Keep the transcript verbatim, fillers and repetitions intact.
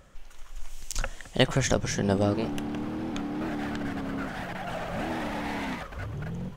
Er crasht aber schön der Wagen.